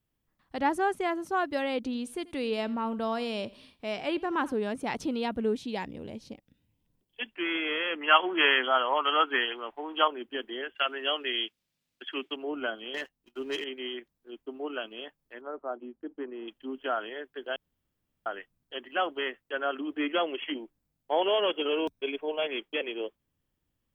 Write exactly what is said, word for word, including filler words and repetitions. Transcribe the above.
အဲဒါဆိုဆရာဆော့ဆော့ပြောတဲ့ဒီစစ်တွေရဲ့မောင်တော်ရဲ့အဲအဲ့ဒီဘက်မှာဆိုရောဆရာအခြေအနေကဘယ်လိုရှိတာမျိုးလဲရှင်စစ်တွေရဲ့မြောက်ဦးရဲ့ကတော့လောလောဆယ်ဘုံကျောင်းတွေပြတ်တယ်စာသင်ကျောင်းတွေတချို့သမိုးလန်တယ်လူနေအိမ်တွေသမိုးလန်တယ်အဲနောက်ကဒီစစ်ပင်တွေကျိုးကြတယ်တက်ကိုင်းပါတယ်အဲဒီလောက်ပဲကျန်တာလူသေးကြောင်မရှိဘူးမောင်တော်တော့ကျွန်တော်တို့တယ်လီဖုန်းလိုင်းတွေပြတ်နေတော့